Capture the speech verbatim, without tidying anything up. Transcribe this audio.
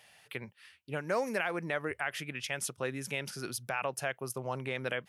And, you know, knowing that I would never actually get a chance to play these games because it was BattleTech was the one game that I